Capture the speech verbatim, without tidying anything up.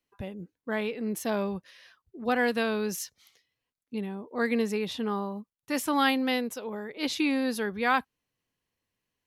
happen, right? And so what are those, you know, organizational disalignments or issues or bureaucracy